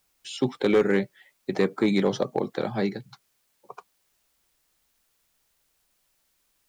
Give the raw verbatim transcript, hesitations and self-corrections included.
suhtelörri ja teeb kõigile osapooltele haiget.